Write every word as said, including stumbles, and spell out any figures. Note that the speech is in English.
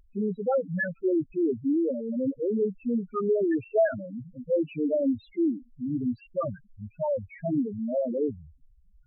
It was about halfway through a duo when an only too familiar sound approached her down the street, and even stomach and called trembling all over.